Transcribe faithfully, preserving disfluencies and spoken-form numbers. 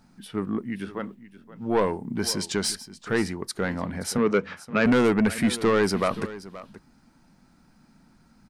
sort of you just went, whoa, this is just crazy what's going on here. Some of the, and I know there have been a few stories about the